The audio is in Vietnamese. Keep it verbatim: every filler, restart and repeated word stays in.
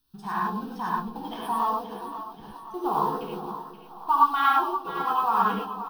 Chả cũng chả cũng tại sao chứ chứ giỏi kiểu hoang mang lắm, kiểu qua qua đấy.